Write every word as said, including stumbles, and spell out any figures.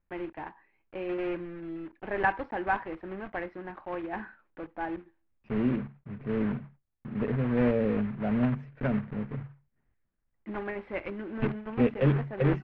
América. Eh, Relatos Salvajes, a mí me parece una joya total. Sí, increíble. Desde Damián Cifrón, creo que. No me sé, no, no, no me sé. Él, él,